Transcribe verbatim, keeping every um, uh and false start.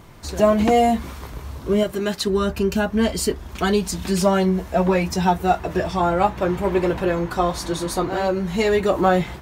Down here we have the metal working cabinet. It's, I need to design a way to have that a bit higher up. I'm probably going to put it on casters or something. Um, here we got my